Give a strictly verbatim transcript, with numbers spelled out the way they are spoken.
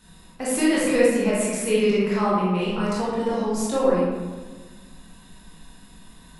As soon as Kirsty had succeeded in calming me, I told her the whole story.